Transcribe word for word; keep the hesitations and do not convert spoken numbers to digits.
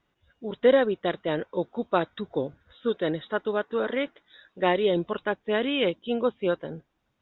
Urtera bitartean okupatuko zuten estatubatuarrek garia inportatzeari ekingo zioten.